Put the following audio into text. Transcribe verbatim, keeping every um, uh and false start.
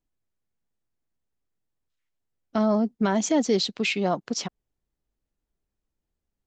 呃，马来西亚这也是不需要不强。